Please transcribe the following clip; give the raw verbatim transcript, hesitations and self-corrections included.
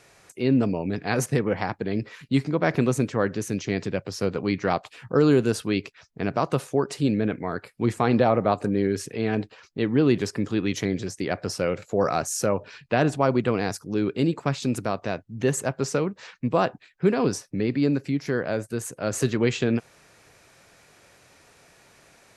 in the moment as they were happening. You can go back and listen to our Disenchanted episode that we dropped earlier this week. And about the fourteen minute mark, we find out about the news, and it really just completely changes the episode for us. So that is why we don't ask Lou any questions about that this episode. But who knows, maybe in the future, as this uh, situation